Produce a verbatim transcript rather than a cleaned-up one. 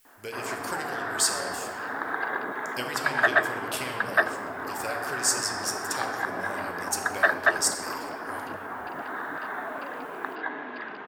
But if you're critical of yourself, every time you get in front of a camera, if that criticism is at the top of your mind, it's a bad place to be.